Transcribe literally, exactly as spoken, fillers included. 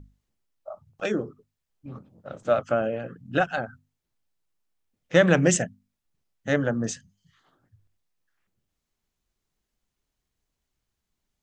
ايوه. ف... ف... لا، هي ملمسه، هي ملمسه.